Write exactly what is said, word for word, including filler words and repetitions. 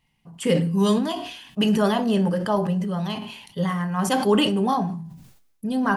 Chuyển hướng ấy, bình thường em nhìn một cái cầu bình thường ấy là nó sẽ cố định đúng không, nhưng mà